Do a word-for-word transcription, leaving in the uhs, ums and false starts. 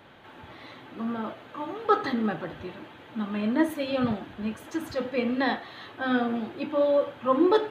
நம்ம ரொம்ப தனிமைப்படுத்திடும். நம்ம என்ன செய்யணும், நெக்ஸ்ட் ஸ்டெப் என்ன, இப்போது ரொம்ப